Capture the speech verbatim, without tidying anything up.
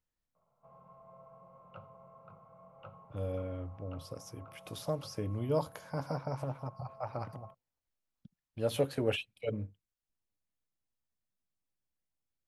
Euh, bon, ça c'est plutôt simple, c'est New York. Bien sûr que c'est Washington.